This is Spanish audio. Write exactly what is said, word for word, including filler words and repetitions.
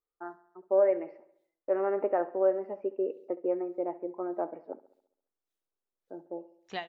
a un juego de mesa. Pero normalmente cada juego de mesa sí que requiere una interacción con otra persona. Entonces, claro.